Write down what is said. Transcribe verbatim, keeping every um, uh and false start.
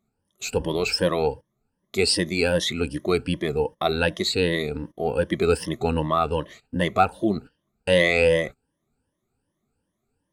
στο ποδόσφαιρο και σε διασυλλογικό επίπεδο, αλλά και σε επίπεδο εθνικών ομάδων, να υπάρχουν ε,